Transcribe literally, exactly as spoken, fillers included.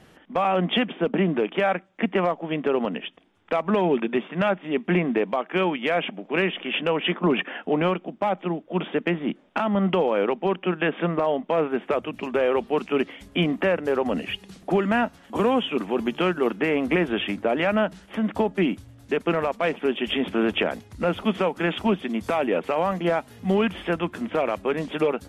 ba încep să prindă chiar câteva cuvinte românești. Tabloul de destinație e plin de Bacău, Iași, București, Chișinău și Cluj, uneori cu patru curse pe zi. Amândouă aeroporturile sunt la un pas de statutul de aeroporturi interne românești. Culmea, grosul vorbitorilor de engleză și italiană sunt copii de până la paisprezece-cincisprezece ani. Născuți sau crescuți în Italia sau Anglia, mulți se duc în țara părinților